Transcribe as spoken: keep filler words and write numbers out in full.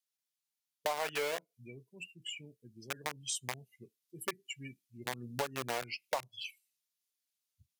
Par ailleurs, des reconstructions et des agrandissements furent effectués durant le Moyen Âge tardif.